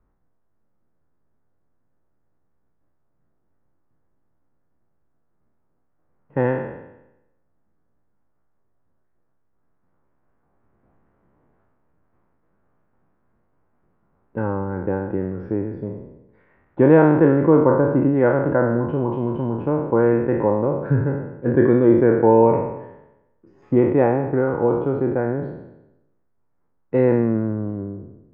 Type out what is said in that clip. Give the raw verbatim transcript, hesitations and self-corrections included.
Okay. Ah, ya entiendo, sí, sí. Yo realmente el único deporte así que llegué a practicar mucho, mucho, mucho, mucho fue el taekwondo. El taekwondo hice por siete años, creo, ocho o siete años. Em,